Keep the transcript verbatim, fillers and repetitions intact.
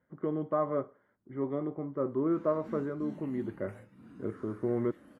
porque eu não tava jogando no computador e eu tava fazendo comida, cara. Eu, foi, foi um momento